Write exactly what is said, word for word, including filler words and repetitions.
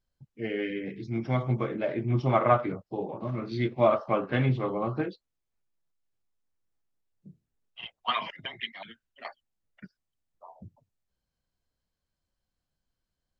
eh, es mucho más, compa- la- es mucho más rápido el juego, ¿no? No sé si juegas al tenis o lo conoces.